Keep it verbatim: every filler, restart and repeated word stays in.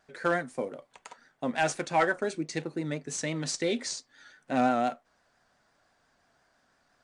the current photo. Um, as photographers, we typically make the same mistakes. Uh,